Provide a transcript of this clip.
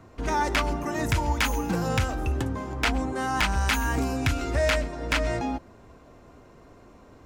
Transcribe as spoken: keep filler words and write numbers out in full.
I don't craze for your love all night.